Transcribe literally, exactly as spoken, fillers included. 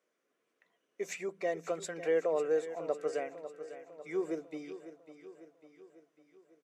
If you can concentrate always on the present, you will be